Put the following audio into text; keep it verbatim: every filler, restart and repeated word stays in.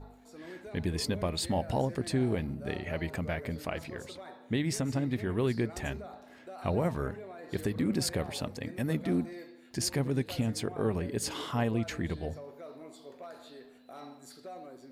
Maybe they snip out a small polyp or two and they have you come back in five years. Maybe sometimes if you're really good, ten. However, if they do discover something and they do discover the cancer early, it's highly treatable.